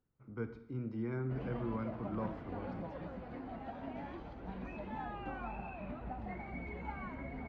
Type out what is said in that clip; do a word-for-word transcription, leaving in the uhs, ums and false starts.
But in the end, everyone could laugh about it.